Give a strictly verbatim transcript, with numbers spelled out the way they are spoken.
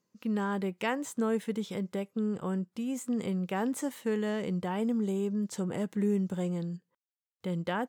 Gnade ganz neu für dich entdecken und diesen in ganzer Fülle in deinem Leben zum Erblühen bringen. Denn dazu